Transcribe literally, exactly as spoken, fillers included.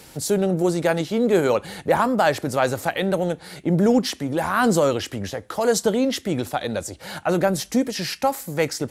Entzündungen, wo sie gar nicht hingehören. Wir haben beispielsweise Veränderungen im Blutspiegel, Harnsäurespiegel, der Cholesterinspiegel verändert sich. Also ganz typische Stoffwechsel